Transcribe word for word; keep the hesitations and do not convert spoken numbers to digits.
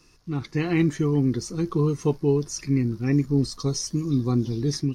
Nach der Einführung des Alkoholverbots gingen Reinigungskosten und Vandalismus